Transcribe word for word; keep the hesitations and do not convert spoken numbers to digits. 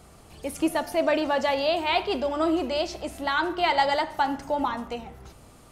इसकी सबसे बड़ी वजह यह है कि दोनों ही देश इस्लाम के अलग अलग पंथ को मानते हैं।